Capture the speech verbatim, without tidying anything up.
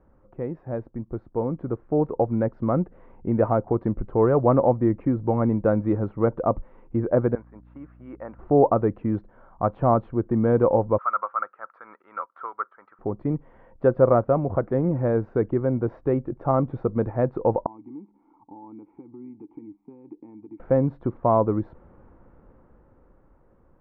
case has been postponed to the fourth of next month in the High Court in Pretoria. One of the accused, Bongani Ntanzi, has wrapped up his evidence in chief. He and four other accused are charged with the murder of Bafana Bafana captain in October twenty fourteen. Judge Ratha Mokgatleng has uh, given the state time to submit heads of argument on February the twenty-third and the defense to file the response.